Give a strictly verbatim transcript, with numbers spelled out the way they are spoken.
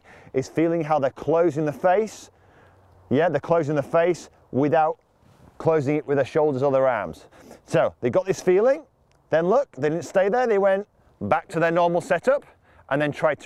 is feeling how they're closing the face. Yeah, they're closing the face without closing it with their shoulders or their arms. So they got this feeling, then look, they didn't stay there, they went back to their normal setup and then tried to